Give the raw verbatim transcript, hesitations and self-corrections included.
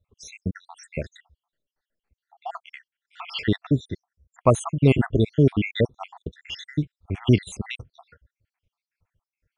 способные напрямую влиять на мир.